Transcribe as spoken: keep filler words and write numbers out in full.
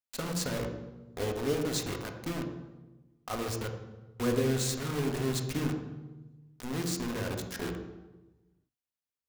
sunset or the rivers here are pure. Others that where there is snow, there is pure. And we see that is true.